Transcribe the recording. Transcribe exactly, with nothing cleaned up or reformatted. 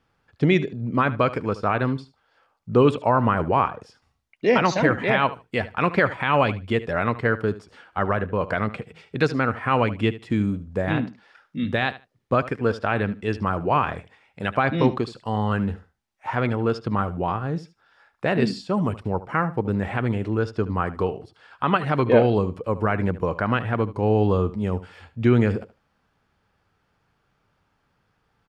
To me, my bucket list items, those are my whys. Yeah, I don't same, care yeah. how, yeah, I don't care how I get there. I don't care if it's, I write a book. I don't care. It doesn't matter how I get to that. Mm. Mm. That bucket list item is my why. And if I mm. focus on having a list of my whys, that mm. is so much more powerful than having a list of my goals. I might have a yeah. goal of, of writing a book. I might have a goal of, you know, doing a,